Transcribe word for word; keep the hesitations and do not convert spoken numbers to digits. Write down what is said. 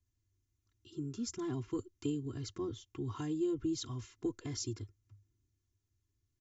In this line of work, they were exposed to higher risk of work accident.